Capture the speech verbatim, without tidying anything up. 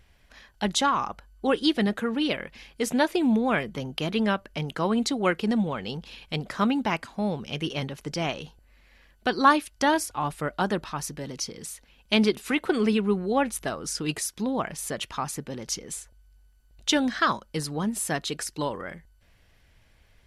A job, or even a career, is nothing more than getting up and going to work in the morning and coming back home at the end of the day. But life does offer other possibilities, and it frequently rewards those who explore such possibilities. Zheng Hao is one such explorer.